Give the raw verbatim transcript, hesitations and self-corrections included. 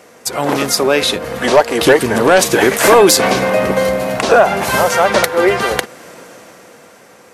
its own insulation, be lucky you keeping break the rest of it frozen. Ugh, no, it's not going to go easily.